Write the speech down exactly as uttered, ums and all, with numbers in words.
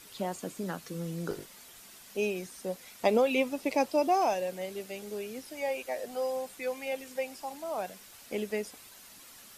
que é assassinato no inglês. Isso. Aí no livro fica toda hora, né? Ele vendo isso, e aí no filme eles veem só uma hora. Ele vê só